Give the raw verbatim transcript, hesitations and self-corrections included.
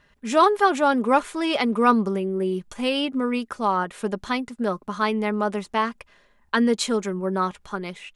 Jean Valjean gruffly and grumblingly paid Marie-Claude for the pint of milk behind their mother's back, and the children were not punished.